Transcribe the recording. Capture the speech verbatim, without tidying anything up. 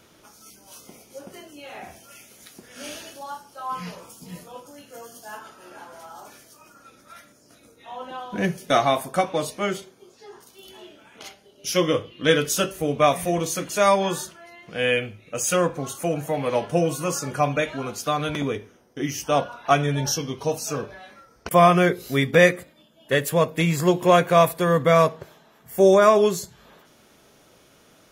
What's in here? Mini block Donald's. Locally grown fast food, L O L. Oh no. Hey, got half a cup, I suppose. Sugar, let it sit for about four to six hours, and a syrup will form from it. I'll pause this and come back when it's done anyway. Eased up onion and sugar cough syrup. Whānau, we back. That's what these look like after about four hours.